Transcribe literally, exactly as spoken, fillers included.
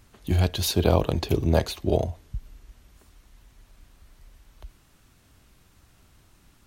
You had to sit out until the next war.